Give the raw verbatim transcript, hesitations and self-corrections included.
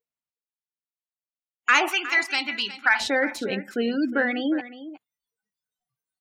I think there's going to be pressure to include Bernie